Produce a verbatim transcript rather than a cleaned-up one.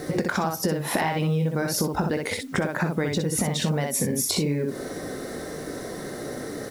the cost of adding universal public drug coverage of essential medicines to